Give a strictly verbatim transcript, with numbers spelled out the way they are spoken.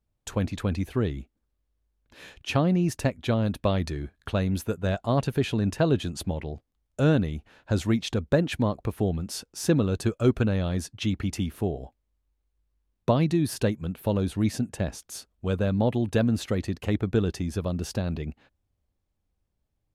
twenty twenty-three. Chinese tech giant Baidu claims that their artificial intelligence model, Ernie, has reached a benchmark performance similar to OpenAI's G P T four. Baidu's statement follows recent tests where their model demonstrated capabilities of understanding